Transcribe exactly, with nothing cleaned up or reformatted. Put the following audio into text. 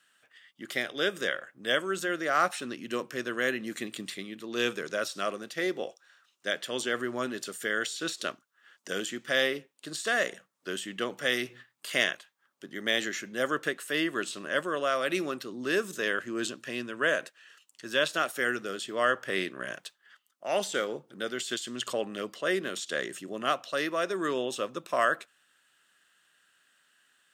You can't live there. Never is there the option that you don't pay the rent and you can continue to live there. That's not on the table. That tells everyone it's a fair system. Those who pay can stay. Those who don't pay can't. But your manager should never pick favorites and ever allow anyone to live there who isn't paying the rent, because that's not fair to those who are paying rent. Also, another system is called no play, no stay. If you will not play by the rules of the park,